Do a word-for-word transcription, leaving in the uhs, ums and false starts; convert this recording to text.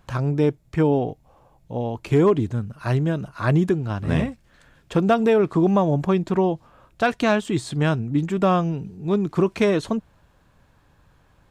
당대표 어, 계열이든 아니면 아니든 간에 네. 전당대회를 그것만 원포인트로 짧게 할 수 있으면 민주당은 그렇게 선